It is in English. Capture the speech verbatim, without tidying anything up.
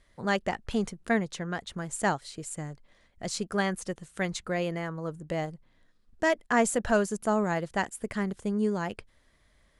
like that painted furniture much myself," she said, as she glanced at the French grey enamel of the bed. "But I suppose it's all right if that's the kind of thing you like."